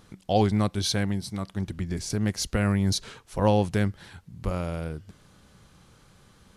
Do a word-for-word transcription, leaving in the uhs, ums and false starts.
always not the same. It's not going to be the same experience for all of them, but